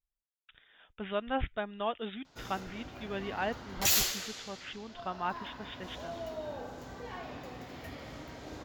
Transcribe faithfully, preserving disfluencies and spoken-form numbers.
Besonders beim Nord-Süd-Transit über die Alpen hat sich die Situation dramatisch verschlechtert.